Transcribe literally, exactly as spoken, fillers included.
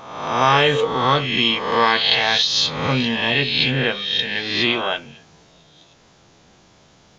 Live rugby broadcasts from the United Kingdom to New Zealand.